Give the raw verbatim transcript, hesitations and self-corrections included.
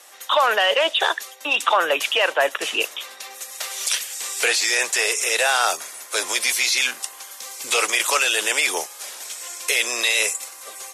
con la derecha y con la izquierda del presidente. Presidente, era pues muy difícil dormir con el enemigo. En eh,